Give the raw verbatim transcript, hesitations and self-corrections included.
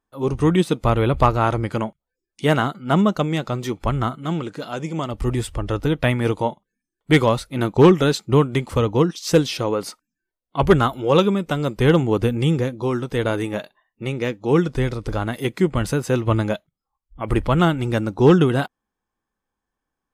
ஒரு ப்ரொடியூசர் பார்வையில் பார்க்க ஆரம்பிக்கணும். ஏன்னா நம்ம கம்மியாக கன்சியூம் பண்ணால் நம்மளுக்கு அதிகமான ப்ரொடியூஸ் பண்ணுறதுக்கு டைம் இருக்கும். Because in a gold rush don't tick for a gold செல் ஷவல்ஸ். அப்படின்னா உலகமே தங்கம் தேடும் போது நீங்கள் கோல்டு தேடாதீங்க. நீங்கள் கோல்டு தேடுறதுக்கான எக்யூப்மெண்ட்ஸை செல் பண்ணுங்க. அப்படி பண்ணால் நீங்கள் அந்த கோல்டு விட